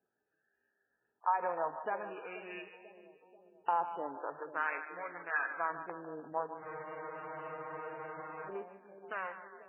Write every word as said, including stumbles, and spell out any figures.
I don't know, seventy, eighty options of designs. More than that, Don, give me more than that.